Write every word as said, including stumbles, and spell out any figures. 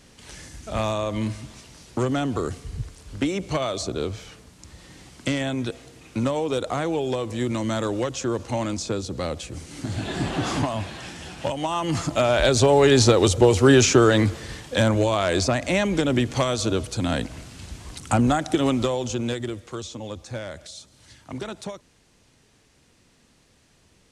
Um, remember, be positive and know that I will love you no matter what your opponent says about you. well, well, Mom, uh, as always, that was both reassuring and wise. I am going to be positive tonight. I'm not going to indulge in negative personal attacks. I'm going to talk